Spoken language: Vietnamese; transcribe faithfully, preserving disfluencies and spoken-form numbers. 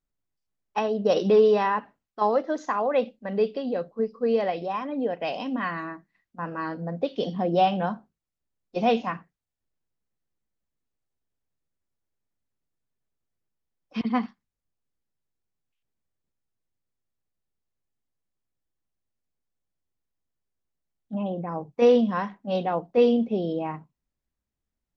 Ê, vậy đi à, tối thứ sáu đi, mình đi cái giờ khuya khuya là giá nó vừa rẻ mà mà mà mình tiết kiệm thời gian nữa. Chị thấy sao? Ngày đầu tiên hả? Ngày đầu tiên thì à,